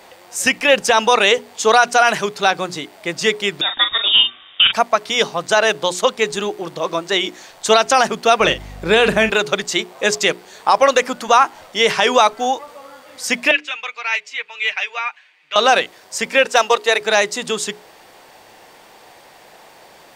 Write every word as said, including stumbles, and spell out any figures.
Secrete chamber रे चोरा चालाण हेउथला गंजी के जे कि पाखापाखि हजार दस केजी रु ऊर्ध्व गंजेई चोरा चालाण हेउथवा बेले रेड हैंड रे धरिछि एसटीएफ। आपण देखुथुबा ये हाइवा को सिक्रेट चैम्बर कराइछि एवं ये हाइवा डॉलर सिक्रेट चैम्बर तैयार कराइछि जो